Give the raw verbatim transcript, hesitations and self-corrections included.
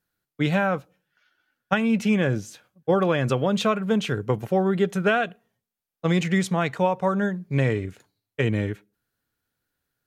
We have Tiny Tina's Borderlands, a one-shot adventure. But before we get to that, let me introduce my co-op partner, Nave. Hey, Nave.